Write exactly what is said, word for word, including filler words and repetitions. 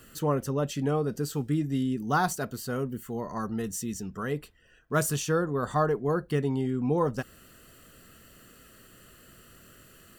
Just wanted to let you know that this will be the last episode before our mid-season break. Rest assured, we're hard at work getting you more of that